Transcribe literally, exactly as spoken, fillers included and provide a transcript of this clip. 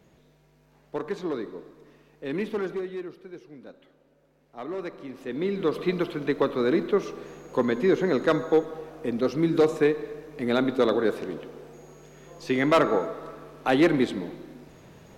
¿Por qué se lo digo? El ministro les dio ayer a ustedes un dato. Habló de quince mil doscientos treinta y cuatro delitos cometidos en el campo en dos mil doce en el ámbito de la Guardia Civil. Sin embargo, ayer mismo,